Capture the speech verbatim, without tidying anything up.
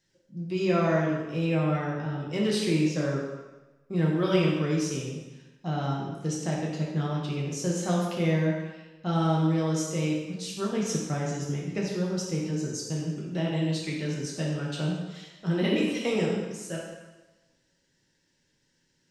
V R and A R, um, industries are, you know, really embracing, um, this type of technology, and it says healthcare, um, real estate, which really surprises me because real estate doesn't spend that industry doesn't spend much on on anything except